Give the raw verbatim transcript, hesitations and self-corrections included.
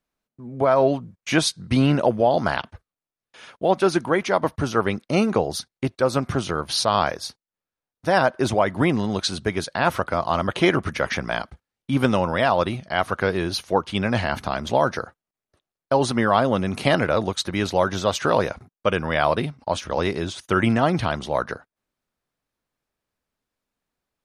well, just being a wall map. While it does a great job of preserving angles, it doesn't preserve size. That is why Greenland looks as big as Africa on a Mercator projection map, even though in reality, Africa is fourteen and a half times larger. Ellesmere Island in Canada looks to be as large as Australia, but in reality, Australia is thirty-nine times larger.